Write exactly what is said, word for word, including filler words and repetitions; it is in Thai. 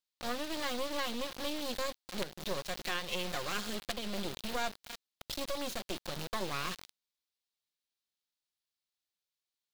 อ๋อ ไม่เป็นไร ไม่เป็นไร ไม่ ไม่มีก็ เดี๋ยว เดี๋ยวจัดการเอง แต่ว่า เฮ้ย ประเด็นมันอยู่ที่ว่า พี่ต้องมีสติกว่านี้เปล่าวะ?